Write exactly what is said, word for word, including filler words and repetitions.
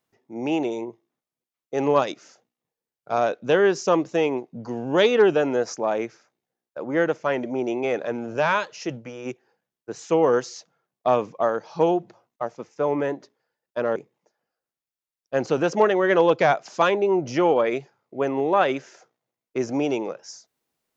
meaning in life. Uh, there is something greater than this life that we are to find meaning in, and that should be the source of our hope, our fulfillment, and our... And so this morning we're going to look at finding joy when life is meaningless.